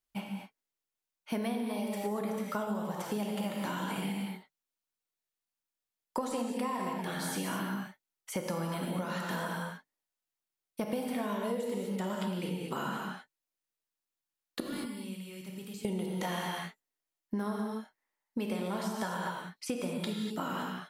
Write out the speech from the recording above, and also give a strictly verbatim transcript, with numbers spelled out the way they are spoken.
He menneet vuodet kaluavat vielä kertaalleen. Kosin käärmetanssia, se toinen urahtaa. Ja Petraa löystynyttä lakin lippaa. Tulennielijöitä piti synnyttää. No, miten lastaa, siten kippaa.